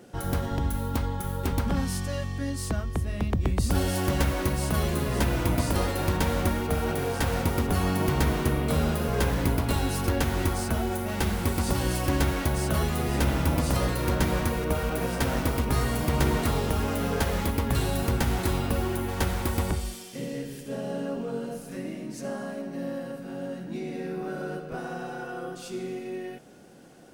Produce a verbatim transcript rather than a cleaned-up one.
Must have been something you said. I never knew about you.